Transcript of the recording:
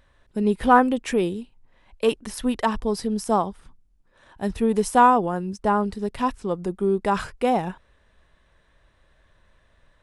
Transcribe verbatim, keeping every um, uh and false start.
Then he climbed a tree, ate the sweet apples himself, and threw the sour ones down to the cattle of the Gruagach Gaire.